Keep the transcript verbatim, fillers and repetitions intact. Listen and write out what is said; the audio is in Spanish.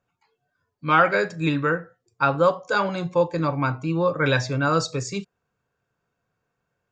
Margaret Gilbert adopta un enfoque normativo relacionado específicamente